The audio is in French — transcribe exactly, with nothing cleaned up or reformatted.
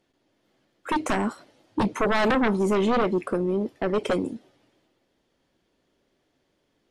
Plus tard, il pourra alors envisager la vie commune avec Annie.